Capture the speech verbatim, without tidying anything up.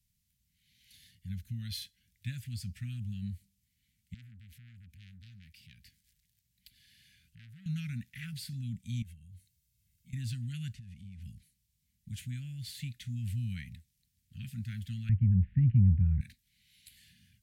And of course, death was a problem even before the pandemic hit. Although not an absolute evil, it is a relative evil, which we all seek to avoid. Oftentimes don't like even thinking about it.